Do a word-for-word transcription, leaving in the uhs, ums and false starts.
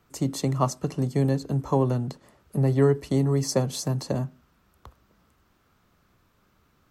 Teaching Hospital Unit in Poland and a European Research Centre.